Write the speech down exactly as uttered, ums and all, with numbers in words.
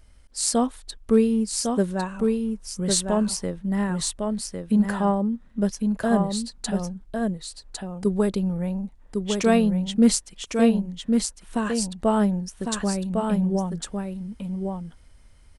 Soft breathes Soft the vowel, breathes responsive the vowel. now, responsive in now. calm but in calm earnest tone, but earnest tone. The wedding ring, the wedding strange, ring, mystic, strange, thing, mystic, fast thing. binds the fast twain binds in one, the twain in one.